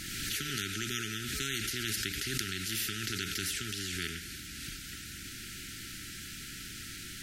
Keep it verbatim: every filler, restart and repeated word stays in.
n'a globalement pas été respectée dans les différentes adaptations visuelles.